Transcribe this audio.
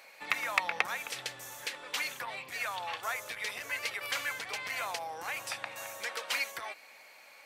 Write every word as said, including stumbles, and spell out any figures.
Be alright. We gon' be alright. Do you hear me? Do you feel me? We gon' be alright. Nigga, we gon'